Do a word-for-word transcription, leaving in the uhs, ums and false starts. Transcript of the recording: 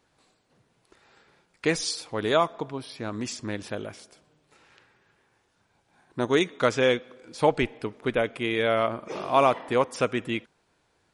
Kes oli Jaakobus ja mis meil sellest? Nagu ikka, see sobitub kuidagi alati otsapidi.